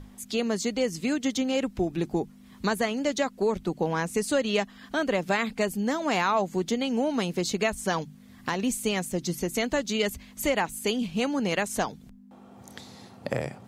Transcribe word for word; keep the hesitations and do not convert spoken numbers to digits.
esquemas de desvio de dinheiro público. Mas ainda de acordo com a assessoria, André Vargas não é alvo de nenhuma investigação. A licença de sessenta dias será sem remuneração. É,